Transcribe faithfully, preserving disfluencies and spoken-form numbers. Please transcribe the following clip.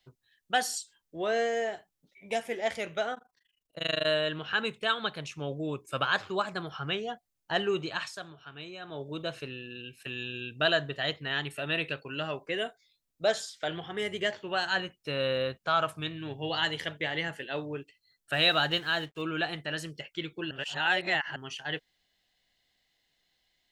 بس وجا في الاخر بقى آه، المحامي بتاعه ما كانش موجود، فبعت له واحده محاميه، قال له دي احسن محاميه موجوده في ال... في البلد بتاعتنا، يعني في امريكا كلها وكده. بس فالمحاميه دي جات له بقى، قعدت آه، تعرف منه، وهو قعد يخبي عليها في الاول. فهي بعدين قعدت تقول له لا انت لازم تحكي لي كل حاجه، مش عارف.